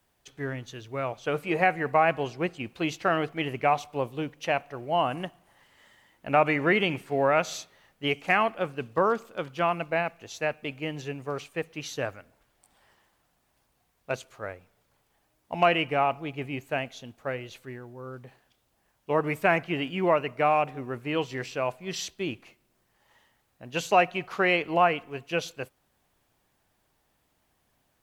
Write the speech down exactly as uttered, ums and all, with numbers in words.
experience as well. So if you have your Bibles with you, please turn with me to the Gospel of Luke chapter one, and I'll be reading for us the account of the birth of John the Baptist. That begins in verse fifty-seven. Let's pray. Almighty God, we give you thanks and praise for your word. Lord, we thank you that you are the God who reveals yourself. You speak. And just like you create light with just the